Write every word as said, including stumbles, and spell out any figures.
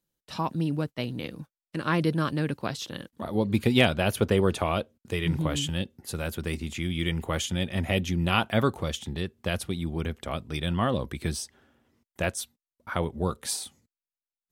taught me what they knew. And I did not know to question it. Right. Well, because, yeah, that's what they were taught. They didn't mm-hmm. question it. So that's what they teach you. You didn't question it. And had you not ever questioned it, that's what you would have taught Lita and Marlo, because that's how it works.